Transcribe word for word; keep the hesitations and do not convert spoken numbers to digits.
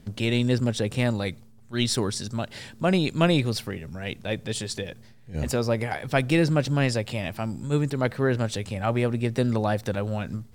getting as much as I can, like resources, money, money, money equals freedom, right? Like that's just it. Yeah. And so I was like, if I get as much money as I can, if I'm moving through my career as much as I can, I'll be able to give them the life that I want and